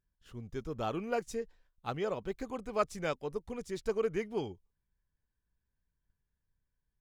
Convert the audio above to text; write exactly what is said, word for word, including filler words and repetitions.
শুনতে তো দারুণ লাগছে! আমি আর অপেক্ষা করতে পারছি না কতক্ষণে চেষ্টা করে দেখব।